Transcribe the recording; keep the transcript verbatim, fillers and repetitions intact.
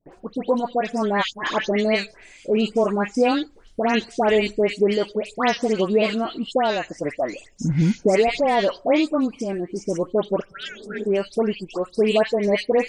tú como persona a tener información transparente de lo que hace el gobierno y toda la secretaría. Uh-huh. Se había quedado en comisiones y se votó por partidos políticos que iba a tener tres